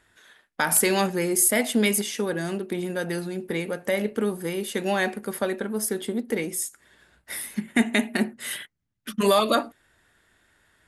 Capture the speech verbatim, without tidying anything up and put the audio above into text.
Passei uma vez sete meses chorando, pedindo a Deus um emprego, até ele prover. Chegou uma época que eu falei pra você, eu tive três. Logo, a-